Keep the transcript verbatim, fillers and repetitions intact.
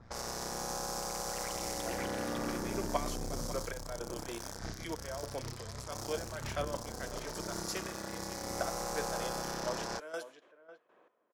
O primeiro passo para o proprietário do veículo real condutor portador é baixar o aplicativo da C D T, da Secretaria Nacional de Trânsito.